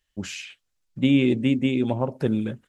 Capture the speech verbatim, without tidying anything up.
وش دي دي دي مهارة ال-